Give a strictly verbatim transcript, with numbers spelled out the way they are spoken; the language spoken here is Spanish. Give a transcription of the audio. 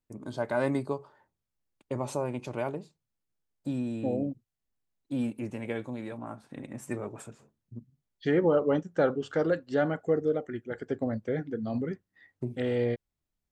o sea, académico, es basada en hechos reales y, Oh. y, y tiene que ver con idiomas y ese tipo de cosas. Sí, voy a, voy a intentar buscarla. Ya me acuerdo de la película que te comenté, del nombre. Sí.